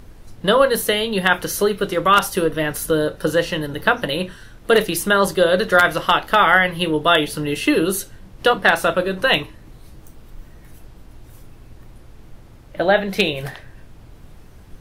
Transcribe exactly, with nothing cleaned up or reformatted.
No one is saying you have to sleep with your boss to advance the position in the company, but if he smells good, drives a hot car, and he will buy you some new shoes, don't pass up a good thing. eleven.